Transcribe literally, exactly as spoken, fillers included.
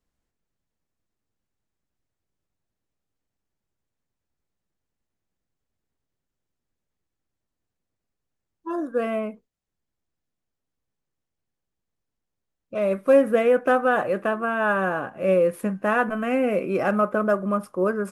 Pois é. É, pois é, eu estava eu tava, é, sentada, né, e anotando algumas coisas